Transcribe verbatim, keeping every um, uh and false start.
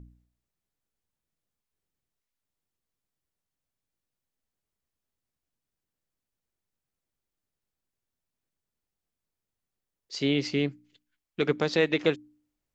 Sí, sí. Lo que pasa es de que al